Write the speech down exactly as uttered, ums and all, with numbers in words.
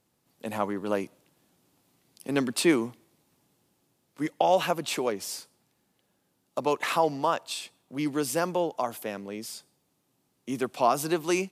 in how we relate. And number two, we all have a choice about how much we resemble our families, either positively